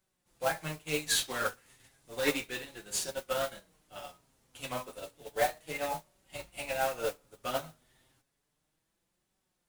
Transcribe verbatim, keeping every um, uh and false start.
Blackman case where the lady bit into the Cinnabon and uh, came up with a little rat tail hang, hanging out of the, the bun?